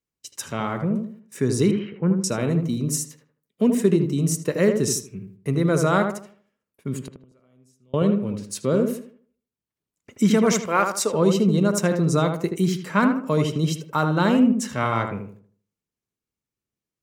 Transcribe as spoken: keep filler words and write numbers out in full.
tragen für sich und seinen Dienst und für den Dienst der Ältesten, indem er sagt, fünfter Mose eins, neun und zwölf, ich aber sprach zu euch in jener Zeit und sagte, ich kann euch nicht allein tragen.